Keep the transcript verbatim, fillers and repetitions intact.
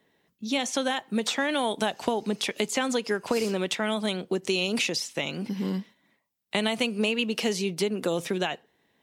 Yeah, so that maternal, that quote, mater- it sounds like you're equating the maternal thing with the anxious thing. Mm-hmm. And I think maybe because you didn't go through that